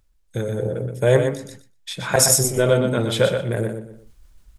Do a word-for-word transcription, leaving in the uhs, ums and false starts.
آه، فاهم. مش حاسس ان انا انا شا... يعني